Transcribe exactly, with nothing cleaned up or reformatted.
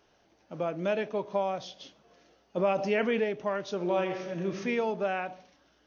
about medical costs, about the everyday parts of life, and who feel that